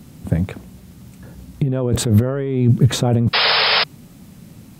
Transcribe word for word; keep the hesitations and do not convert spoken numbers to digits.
I think. You know, it's a very exciting